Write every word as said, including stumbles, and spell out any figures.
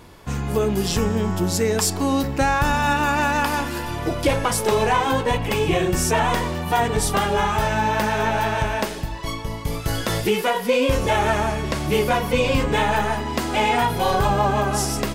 Vamos juntos escutar o que a Pastoral da Criança vai nos falar. Viva a vida, viva a vida, é a voz